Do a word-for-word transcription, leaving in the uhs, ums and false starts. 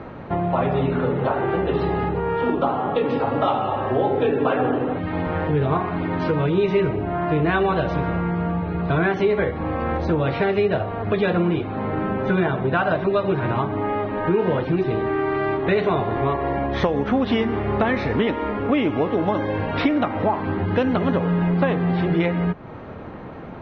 怀着一颗感恩的心，祝党更强大，国更繁荣。入党是我一生中最难忘的时刻，党员身份是我全身的不竭动力。祝愿伟大的中国共产党永葆青春，百爽辉煌。守初心，担使命，为国筑梦，听党话，跟党走，在五青天。